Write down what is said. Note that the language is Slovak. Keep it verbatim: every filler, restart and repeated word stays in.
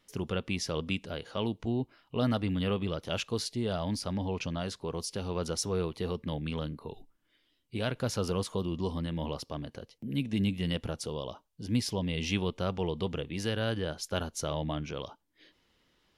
Stru prepísal byt aj chalupu, len aby mu nerobila ťažkosti a on sa mohol čo najskôr odsťahovať za svojou tehotnou milenkou. Jarka sa z rozchodu dlho nemohla spamätať. Nikdy nikde nepracovala. Zmyslom jej života bolo dobre vyzerať a starať sa o manžela.